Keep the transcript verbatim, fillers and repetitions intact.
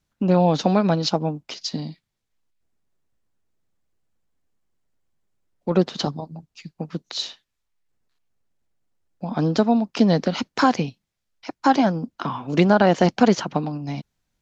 근데 어, 정말 많이 잡아먹히지. 고래도 잡아먹히고, 그치. 어, 안 잡아먹힌 애들 해파리. 해파리 안, 아, 우리나라에서 해파리 잡아먹네.